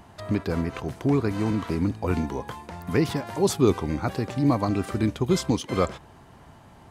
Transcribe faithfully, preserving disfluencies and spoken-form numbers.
mit der Metropolregion Bremen-Oldenburg. Welche Auswirkungen hat der Klimawandel für den Tourismus oder